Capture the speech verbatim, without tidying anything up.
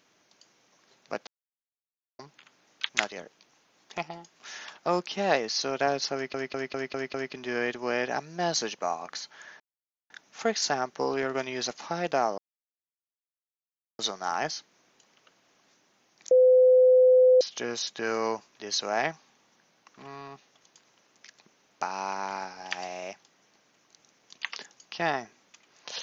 But not yet. Okay, so that's how we, we, we, we, we can do it with a message box. For example, you're going to use a five dollar. So nice. Let's just do this way. Mm. Bye. Okay.